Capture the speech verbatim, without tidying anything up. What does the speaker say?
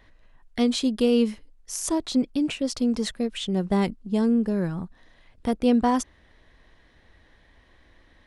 and she gave such an interesting description of that young girl that the ambassador